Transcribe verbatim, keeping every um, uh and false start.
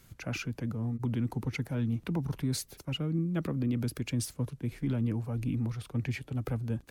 czaszy tego budynku poczekalni. To po prostu jest, stwarza naprawdę niebezpieczeństwo tutaj chwila nieuwagi i może skończyć się to naprawdę